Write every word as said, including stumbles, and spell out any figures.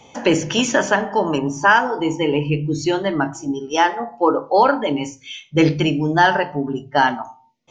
Las pesquisas han comenzado desde la ejecución de Maximiliano por órdenes del tribunal republicano.